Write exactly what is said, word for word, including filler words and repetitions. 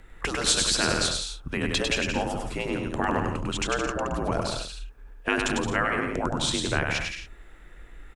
To this success, the attention both of king and parliament was turned toward the west, as to a very important seat of action.